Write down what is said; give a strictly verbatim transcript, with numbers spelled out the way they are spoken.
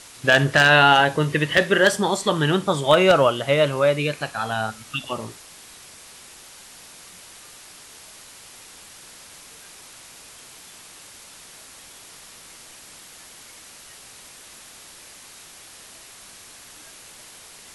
ده انت كنت بتحب الرسم اصلا من وانت صغير، ولا هي الهواية دي جات لك على كبر؟